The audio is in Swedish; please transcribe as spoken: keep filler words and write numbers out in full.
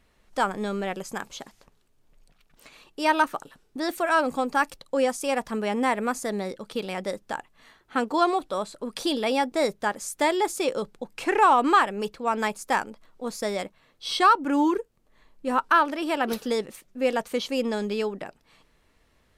utan nummer eller Snapchat. I alla fall, vi får ögonkontakt och jag ser att han börjar närma sig mig och killen jag dejtar. Han går mot oss och killen jag dejtar ställer sig upp och kramar mitt one night stand och säger "Tja bror!" Jag har aldrig hela mitt liv velat försvinna under jorden.